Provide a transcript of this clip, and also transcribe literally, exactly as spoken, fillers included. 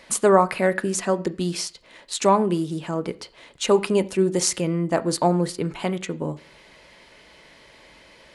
The rock Heracles held the beast. Strongly he held it, choking it through the skin that was almost impenetrable.